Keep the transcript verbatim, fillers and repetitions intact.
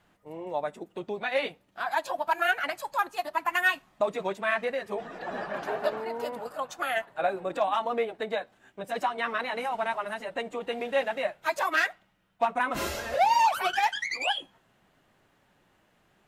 ngồi bài chụp tôi tôi mày à chụp của pan mang anh ấy chụp toàn chia được pan pan ngay tôi chưa có chma tiếp đấy chụp chụp tập tiếp chụp không chma à đây mới cho à mới mình tinh chuyện mình sẽ chọn nhám má này đi không còn đây còn là sẽ tinh chui tinh minh tên đó tiền hay cho má còn pram à